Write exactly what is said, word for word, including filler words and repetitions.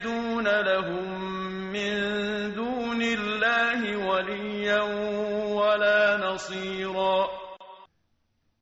يجدون لهم من دون الله وليا ولا نصيرا.